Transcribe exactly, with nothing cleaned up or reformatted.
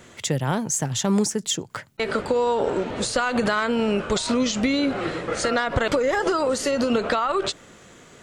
Hčera Saša Musečuk. Kako vsak dan po službi se najprej pojedu, usedu na kavč.